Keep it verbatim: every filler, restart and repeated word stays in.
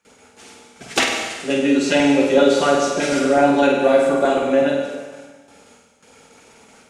Then do the same with the other side, spin it around, let it dry for about a minute.